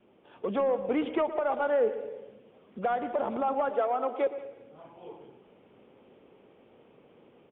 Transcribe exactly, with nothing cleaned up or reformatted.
जो ब्रिज के ऊपर हमारे गाड़ी पर हमला हुआ जवानों के,